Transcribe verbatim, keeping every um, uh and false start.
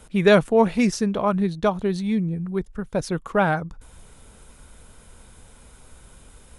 He therefore hastened on his daughter's union with Professor Crabbe.